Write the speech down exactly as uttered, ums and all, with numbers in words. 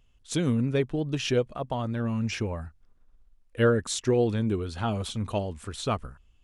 Soon they pulled the ship up on their own shore. Eric strolled into his house and called for supper.